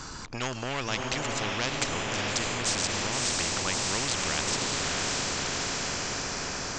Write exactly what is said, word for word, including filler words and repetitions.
no more like beautiful Redcoat than did Missus Grosbeak like Rosebreast.